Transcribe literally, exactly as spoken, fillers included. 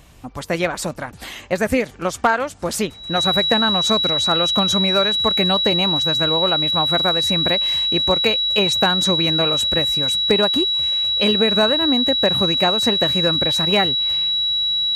pues te llevas otra. Es decir, los paros, pues sí, nos afectan a nosotros, a los consumidores, porque no tenemos, desde luego, la misma oferta de siempre y porque están subiendo los precios. Pero aquí, el verdaderamente perjudicado es el tejido empresarial.